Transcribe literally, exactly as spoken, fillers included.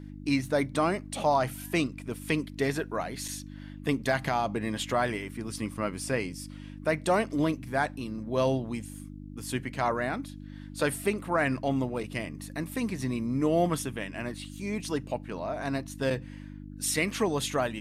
is they don't tie Finke, the Finke Desert Race, think Dakar, but in Australia, if you're listening from overseas, they don't link that in well with the supercar round. So Finke ran on the weekend, and Finke is an enormous event, and it's hugely popular, and it's the Central Australia